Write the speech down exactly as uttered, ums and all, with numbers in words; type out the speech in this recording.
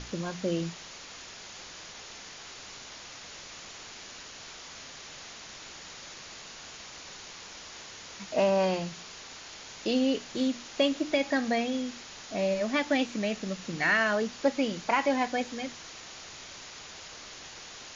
Te matei. É, e, e tem que ter também é, um reconhecimento no final. E, tipo assim, pra ter o reconhecimento,